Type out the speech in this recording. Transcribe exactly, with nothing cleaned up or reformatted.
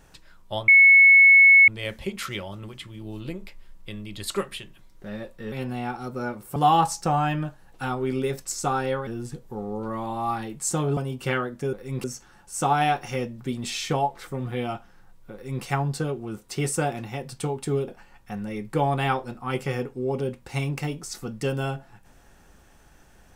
on their Patreon, which we will link in the description. In our other last time uh, we left Saya is right so many characters because Saya had been shocked from her encounter with Tessa and had to talk to it, and they had gone out and Aika had ordered pancakes for dinner.